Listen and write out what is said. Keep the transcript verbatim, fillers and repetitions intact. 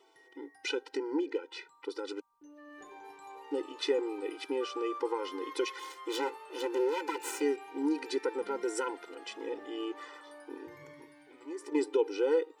przed tym migać, to znaczy i ciemne, i śmieszne, i poważne, i coś, że, żeby nie dać się nigdzie tak naprawdę zamknąć, nie? I nie z tym jest dobrze.